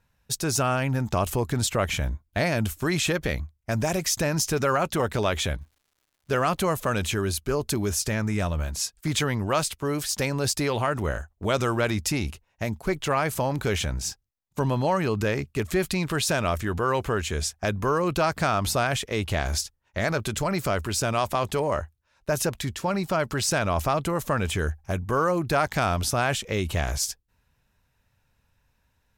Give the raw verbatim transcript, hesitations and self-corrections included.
design and thoughtful construction, and free shipping, and that extends to their outdoor collection. Their outdoor furniture is built to withstand the elements, featuring rust-proof stainless steel hardware, weather-ready teak, and quick-dry foam cushions. For Memorial Day, get fifteen percent off your Burrow purchase at burrow.com slash ACAST and up to twenty-five percent off outdoor. That's up to twenty-five percent off outdoor furniture at burrow.com slash ACAST.